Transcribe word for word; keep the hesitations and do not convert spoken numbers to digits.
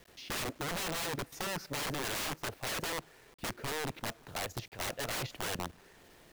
Oberseite bzw. Rand zerfallen, hier können knapp dreißig Grad erreicht werden.